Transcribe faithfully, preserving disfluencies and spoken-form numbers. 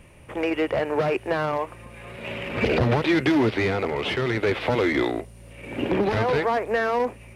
needed and right now. And what do you do with the animals? Surely they follow you. Well, right now,